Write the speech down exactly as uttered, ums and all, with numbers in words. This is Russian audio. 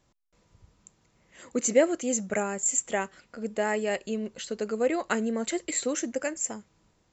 у тебя вот есть брат сестра когда я им что то говорю они молчат и слушают до конца